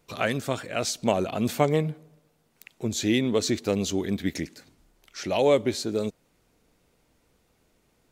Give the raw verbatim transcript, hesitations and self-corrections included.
Einfach erstmal anfangen und sehen, was sich dann so entwickelt. Schlauer bist du dann